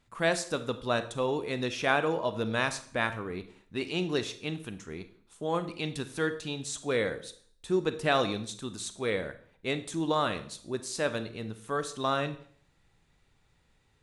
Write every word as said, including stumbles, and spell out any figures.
crest of the plateau in the shadow of the masked battery, the English infantry formed into thirteen squares, two battalions to the square, in two lines, with seven in the first line